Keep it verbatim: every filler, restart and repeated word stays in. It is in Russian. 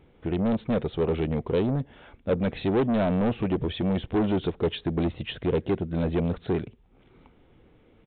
Времен снято с вооружения Украины, однако сегодня оно, судя по всему, используется в качестве баллистической ракеты для наземных целей.